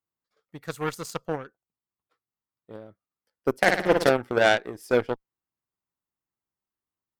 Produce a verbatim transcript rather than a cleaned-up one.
Because where's the support? Yeah. The technical term for that is social